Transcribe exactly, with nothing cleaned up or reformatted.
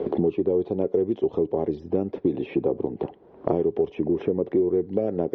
მოჭიდავეთა ნაკრები წუხელ პარიზიდან თბილისში დაბრუნდა. აეროპორტში გულშემატკივრებმა